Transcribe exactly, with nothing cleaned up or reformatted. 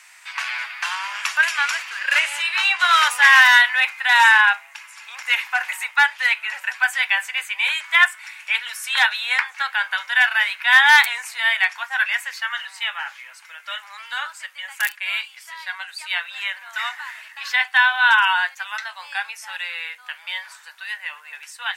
Recibimos a nuestra participante de nuestro espacio de canciones inéditas. Es Lucía Viento, cantautora radicada en Ciudad de la Costa. En realidad se llama Lucía Barrios, pero todo el mundo se piensa que se llama Lucía Viento. Y ya estaba charlando con Cami sobre también sus estudios de audiovisual.